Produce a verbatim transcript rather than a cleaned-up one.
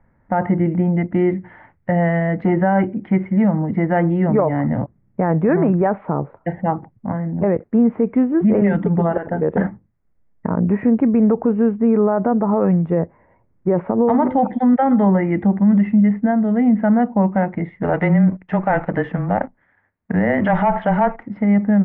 ispat edildiğinde bir e, ceza kesiliyor mu? Ceza yiyor mu Yok. yani o? Yani diyorum Hı. ya yasal. Yasal. Aynen. Evet, bin sekiz yüz Bilmiyordum bu arada. Beri. Yani düşün ki bin dokuz yüzlü yıllardan daha önce yasal olmuş. Ama toplumdan dolayı, toplumun düşüncesinden dolayı insanlar korkarak yaşıyorlar. Benim çok arkadaşım var ve rahat rahat şey yapıyorum.